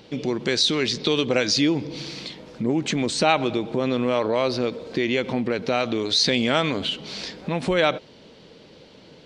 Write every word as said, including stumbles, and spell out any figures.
por pessoas de todo o Brasil. No último sábado, quando Noel Rosa teria completado cem anos, não foi a